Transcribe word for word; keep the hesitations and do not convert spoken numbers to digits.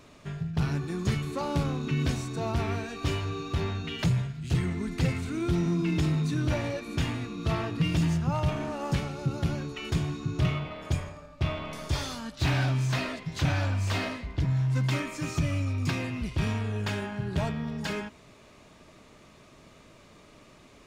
I knew it from the start. You would get through to everybody's heart. Ah, Chelsea, Chelsea, the birds are singing here in London.